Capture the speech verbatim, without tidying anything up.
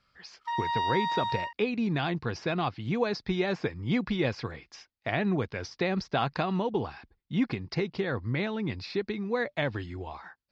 With rates up to eighty-nine percent off U S P S and U P S rates. And with the Stamps dot com mobile app, you can take care of mailing and shipping wherever you are.